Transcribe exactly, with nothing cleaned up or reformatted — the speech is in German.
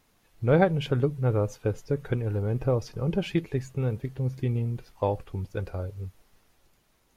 Neuheidnische Lughnasadh-Feste können Elemente aus den unterschiedlichsten Entwicklungslinien des Brauchtums enthalten.